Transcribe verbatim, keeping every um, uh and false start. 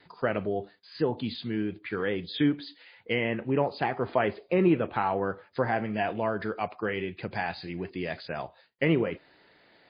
incredible, silky smooth, pureed soups. And we don't sacrifice any of the power for having that larger upgraded capacity with the X L. Anyway,